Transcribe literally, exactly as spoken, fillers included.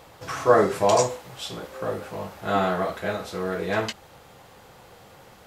profile. Select profile. Ah, right, okay, that's already am.